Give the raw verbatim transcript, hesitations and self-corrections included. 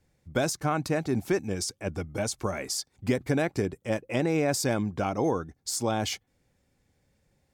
Best content in fitness at the best price. Get connected at N A S M dot org slash